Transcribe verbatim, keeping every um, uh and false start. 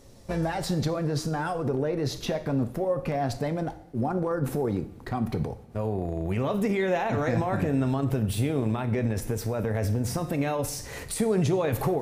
Damon Matson joins us now with the latest check on the forecast. Damon, one word for you, comfortable. Oh, we love to hear that, right, Mark? In the month of June, my goodness, this weather has been something else to enjoy, of course.